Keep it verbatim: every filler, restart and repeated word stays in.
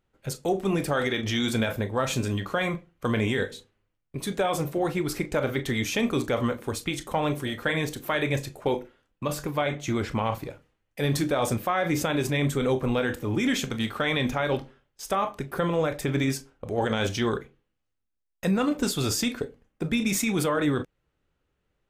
has openly targeted Jews and ethnic Russians in Ukraine for many years. In two thousand four, he was kicked out of Viktor Yushchenko's government for a speech calling for Ukrainians to fight against a, quote, Muscovite Jewish mafia. And in two thousand five, he signed his name to an open letter to the leadership of Ukraine entitled, Stop the Criminal Activities of Organized Jewry. And none of this was a secret. The B B C was already